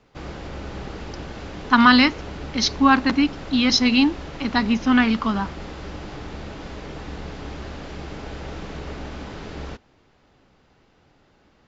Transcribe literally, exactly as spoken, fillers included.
Tamalez, eskuartetik ihes egin eta gizona hilko da.